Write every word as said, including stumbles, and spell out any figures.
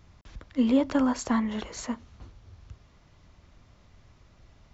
лето лос анджелеса